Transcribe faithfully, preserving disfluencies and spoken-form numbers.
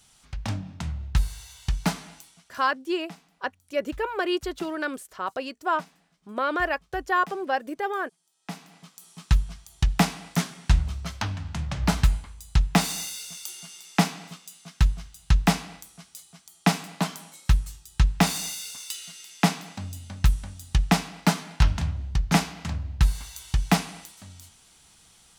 खाद्ये अत्यधिकं मरीचचूर्णं स्थापयित्वा मम रक्तचापं वर्धितवान्।